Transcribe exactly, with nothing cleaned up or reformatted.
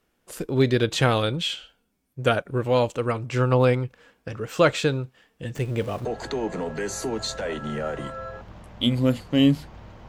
we did a challenge that revolved around journaling and reflection and thinking about... English, please.